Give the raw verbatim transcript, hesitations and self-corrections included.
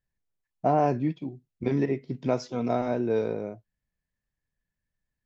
Ah, du tout. Même l'équipe nationale. euh,